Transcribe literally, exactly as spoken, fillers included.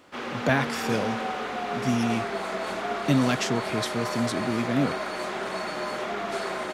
backfill the intellectual case for the things that we believe anyway.